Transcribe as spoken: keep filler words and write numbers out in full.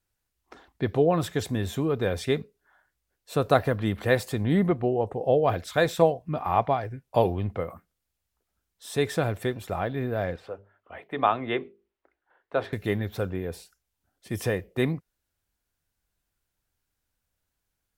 Beboerne skal smides ud af deres hjem, så der kan blive plads til nye beboere på over halvtreds år med arbejde og uden børn. seksoghalvfems lejligheder er altså rigtig mange hjem, der skal genetableres. Citat, dem